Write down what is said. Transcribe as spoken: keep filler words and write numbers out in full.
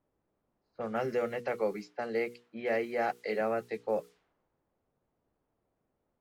Zonalde honetako biztanleek ia-ia erabateko